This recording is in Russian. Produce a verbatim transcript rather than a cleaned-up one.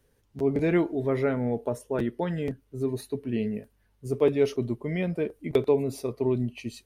Благодарю уважаемого посла Японии за выступление, за поддержку документа и готовность сотрудничать